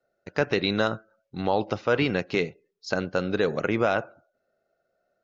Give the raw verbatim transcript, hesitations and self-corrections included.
A Caterina, molta farina que, Sant Andreu arribat...